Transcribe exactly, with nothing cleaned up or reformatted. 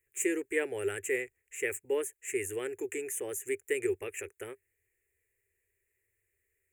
आठशें रुपया मोलाचें शेफबॉस शेझवान कुकिंग सॉस विकतें घेवपाक शकता?